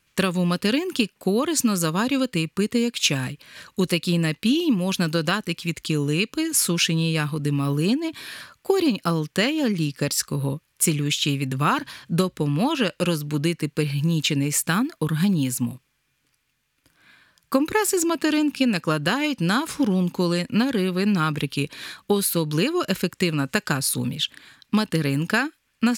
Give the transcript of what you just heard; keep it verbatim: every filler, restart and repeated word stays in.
Траву материнки корисно заварювати і пити як чай. У такий напій можна додати квітки липи, сушені ягоди малини, корінь алтея лікарського. Цілющий відвар допоможе розбудити пригнічений стан організму. Компреси з материнки накладають на фурункули, нариви, набряки. Особливо ефективна така суміш. Материнка на